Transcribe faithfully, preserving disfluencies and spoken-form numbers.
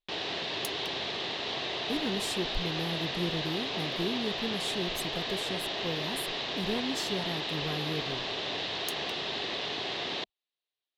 Ĩno nĩ shape nene ya gĩthiũrũrĩ na thĩinĩ kwĩna shapes ithatũ cia squares iria nĩ cia rangi wa yellow.